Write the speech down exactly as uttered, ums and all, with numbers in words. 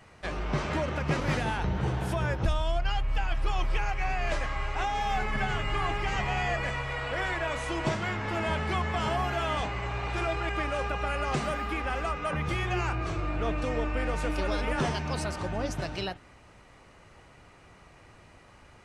Corta carrera, Phaeton, atajó Hagen, atajó Hagen, era su momento en la Copa Oro, de los pelota para Lob, lo liquida, Lob lo liquida, no tuvo pero se fue a las cosas como esta que la